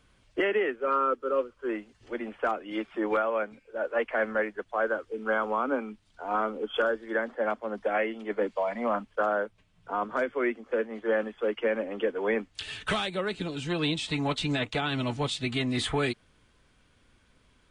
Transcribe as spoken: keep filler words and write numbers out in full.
Yeah, it is, uh, but obviously we didn't start the year too well, and that, they came ready to play that in round one, and um, it shows if you don't turn up on the day, you can get beat by anyone. So um, hopefully we can turn things around this weekend and get the win. Craig, I reckon it was really interesting watching that game, and I've watched it again this week.